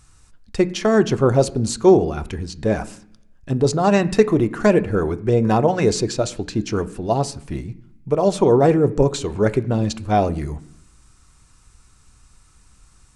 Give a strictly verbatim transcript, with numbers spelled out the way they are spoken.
take charge of her husband's school after his death? And does not antiquity credit her with being not only a successful teacher of philosophy, but also a writer of books of recognized value?